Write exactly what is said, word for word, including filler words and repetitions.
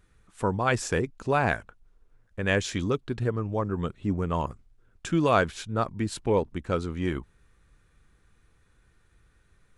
For my sake, glad." And as she looked at him in wonderment, he went on, "Two lives should not be spoilt because of you."